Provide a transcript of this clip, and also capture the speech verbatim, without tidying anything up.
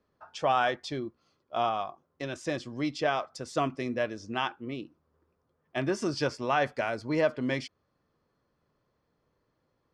try to, uh, in a sense, reach out to something that is not me. And this is just life, guys. We have to make sure